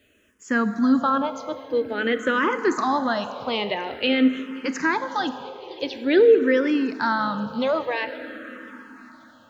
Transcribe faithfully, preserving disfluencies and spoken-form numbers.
So Bluebonnets with Bluebonnets. So I had this all like planned out, and it's kind of like, it's really, really um, nerve-wracking.